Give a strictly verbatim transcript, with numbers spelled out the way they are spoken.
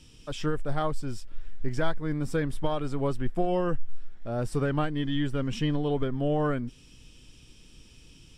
Not sure if the house is exactly in the same spot as it was before, uh, so they might need to use the machine a little bit more and